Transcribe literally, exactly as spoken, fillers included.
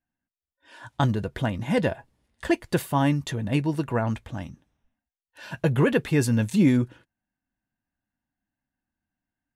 Under the plane header, click Define to enable the ground plane. A grid appears in the view